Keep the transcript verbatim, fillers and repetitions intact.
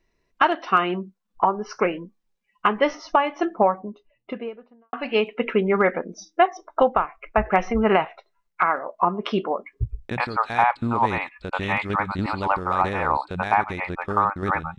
at a time on the screen. And this is why it's important to be able to navigate between your ribbons. Let's go back by pressing the left arrow on the keyboard. Enter tab two of eight to change ribbon, use left or right arrows to navigate the current ribbon.